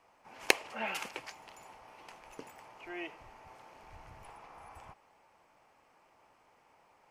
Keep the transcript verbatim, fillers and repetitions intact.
Tree.